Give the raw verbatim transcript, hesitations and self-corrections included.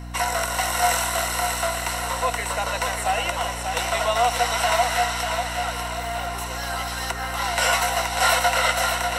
Pô, que esse cara tá cansado aí, mano. Tem balança, balança.